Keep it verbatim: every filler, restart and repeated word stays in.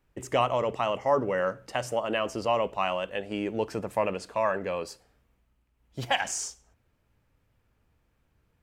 it's got autopilot hardware. Tesla announces autopilot, and he looks at the front of his car and goes, yes!